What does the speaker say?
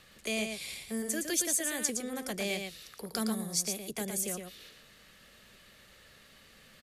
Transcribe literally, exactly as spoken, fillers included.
で、うん、ずっとひたすら自分の中でこう我慢をしていたんですよ。